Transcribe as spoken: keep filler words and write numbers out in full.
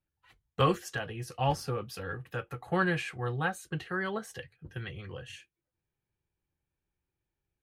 Both studies also observed that the Cornish were less materialistic than the English.